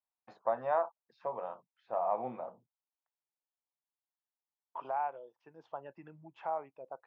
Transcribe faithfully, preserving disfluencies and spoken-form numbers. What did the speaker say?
España sobran, o sea, abundan. Claro, es que en España tienen mucha hábitat